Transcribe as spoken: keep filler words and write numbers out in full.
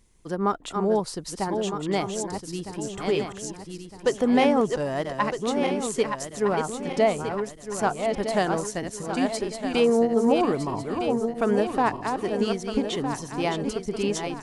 a much more substantial nest of leafy twigs, but the male bird actually sits throughout the day, such paternal sense of duty being all the more remarkable from the fact that these pigeons of the Antipodes